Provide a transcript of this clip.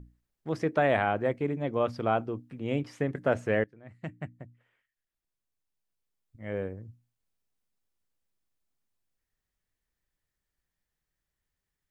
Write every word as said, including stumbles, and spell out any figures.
você tá errado. É aquele negócio lá do cliente sempre tá certo, né? É,